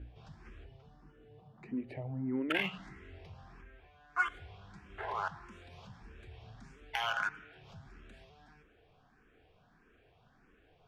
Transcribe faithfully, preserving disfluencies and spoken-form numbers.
Can you tell me your name?